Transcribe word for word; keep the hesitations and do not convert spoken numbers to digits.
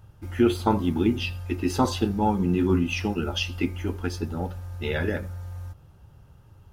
Kursandy Bridge est essentiellement une évolution de l'architecture précédente, née à Lem.